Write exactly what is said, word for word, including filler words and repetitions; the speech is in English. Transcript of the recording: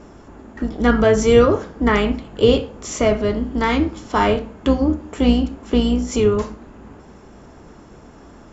Number zero nine eight seven nine five two three three zero.